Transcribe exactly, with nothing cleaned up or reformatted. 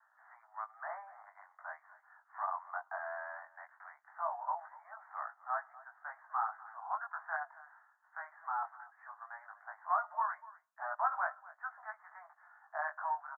remain in place from uh, next week. So over to you, sir. I think the face masks, one hundred percent face masks should remain in place. I worry, uh, by the way, just in case you think uh, COVID